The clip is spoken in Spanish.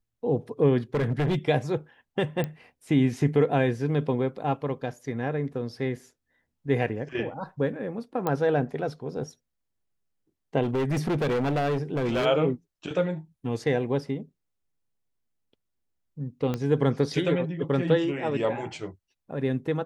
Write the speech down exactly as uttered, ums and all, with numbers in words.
O, o, por ejemplo, en mi caso, sí, sí, pero a veces me pongo a procrastinar, entonces dejaría como, Sí, ah, bueno, vemos para más adelante las cosas. Tal vez disfrutaría más la, la vida, eh, claro. Yo también, no sé, algo así. Entonces, de pronto yo sí, yo también de digo que pronto ahí influiría habría, mucho. habría un tema